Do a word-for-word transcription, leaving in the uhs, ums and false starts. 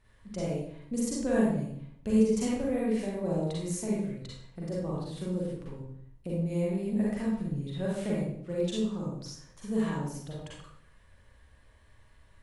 day, Mister Burnley bade a temporary farewell to his favourite and departed for Liverpool, and Marian accompanied her friend Rachel Holmes to the house of Doctor